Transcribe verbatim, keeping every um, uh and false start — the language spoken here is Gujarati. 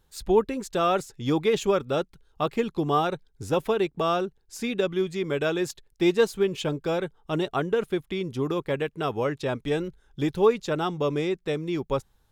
સ્પોર્ટિંગ સ્ટાર્સ યોગેશ્વર દત્ત, અખિલ કુમાર, ઝફર ઇકબાલ, સીડબ્લ્યુજી મેડાલિસ્ટ તેજસ્વિન શંકર અને under fifteen judo કેડેટના world champion Linthoi ચનામ્બમે તેમની ઉપસ્થિત